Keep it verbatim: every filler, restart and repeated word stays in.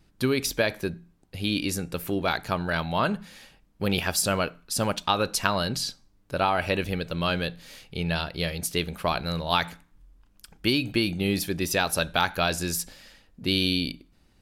do expect that he isn't the fullback come round one when you have so much so much other talent that are ahead of him at the moment in uh, you know in Stephen Crichton and the like. Big, big news with this outside back, guys, is the